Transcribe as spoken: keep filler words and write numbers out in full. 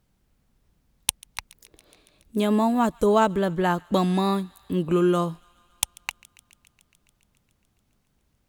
Nyomong watoa bla bla kpoma nglolo.